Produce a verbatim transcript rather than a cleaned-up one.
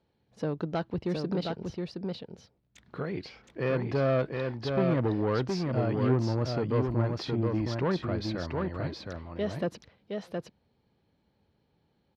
So good luck with your so submissions. Good luck with your submissions. Great. And, uh, and uh, speaking of awards, speaking of uh, awards you and Melissa uh, both and went Melissa to both the Story Prize ceremony, right? ceremony, yes, right? That's yes, that's.